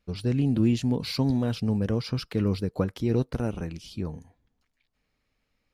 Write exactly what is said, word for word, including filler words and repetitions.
Los del hinduismo son más numerosos que los de cualquier otra religión.